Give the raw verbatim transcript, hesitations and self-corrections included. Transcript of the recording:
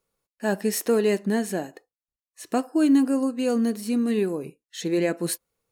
как и сто лет назад, спокойно голубел над землей, шевеля пустым